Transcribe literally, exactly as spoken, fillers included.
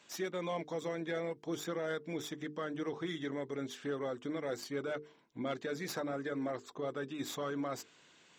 Seda nom qozongan Pussy Riot musiqiy guruhi yigirma birinchi fevral kuni Rossiyada markaziy sanalgan Moskvadagi Soy